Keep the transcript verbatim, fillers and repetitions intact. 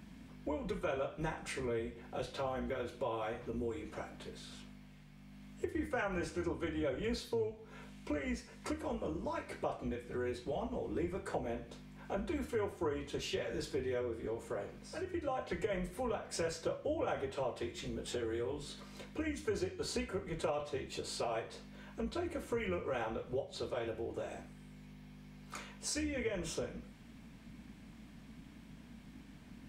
will develop naturally as time goes by, the more you practice. If you found this little video useful, please click on the like button if there is one, or leave a comment, and do feel free to share this video with your friends. And if you'd like to gain full access to all our guitar teaching materials, please visit the Secret Guitar Teacher site and take a free look round at what's available there. See you again soon.